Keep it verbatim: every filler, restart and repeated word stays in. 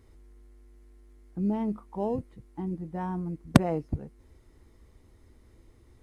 A mink coat and a diamond bracelet.